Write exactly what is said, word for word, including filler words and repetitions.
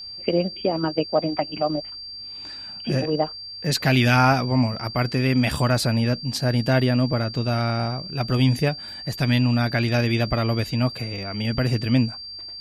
diferencia más de cuarenta kilómetros. Sin eh, cuidado. Es calidad, vamos, aparte de mejora sanidad, sanitaria, ¿no?, para toda la provincia, es también una calidad de vida para los vecinos que a mí me parece tremenda.